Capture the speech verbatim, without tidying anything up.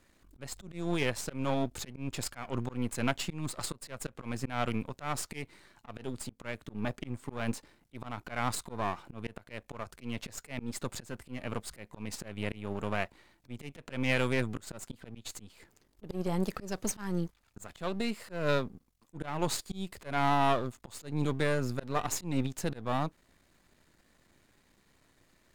Ve studiu je se mnou přední česká odbornice na Čínu z Asociace pro mezinárodní otázky a vedoucí projektu Map Influence Ivana Karásková, nově také poradkyně české místopředsedkyně Evropské komise Věry Jourové. Vítejte premiérově v bruselských Lebíčcích. Dobrý den, děkuji za pozvání. Začal bych uh, událostí, která v poslední době zvedla asi nejvíce debat.